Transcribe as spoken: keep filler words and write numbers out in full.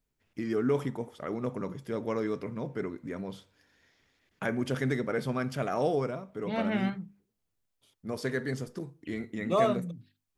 ideológicos, algunos con los que estoy de acuerdo y otros no, pero digamos, hay mucha gente que para eso mancha la obra, pero para mí, Ujú. no sé qué piensas tú y en, y en qué Yo, andas tú.